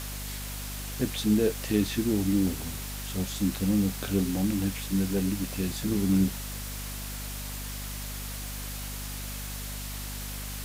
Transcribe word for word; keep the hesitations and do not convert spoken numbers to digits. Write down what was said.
hepsinde tesiri oluyor. Sarsıntının ve kırılmanın hepsinde belli bir tesiri oluyor.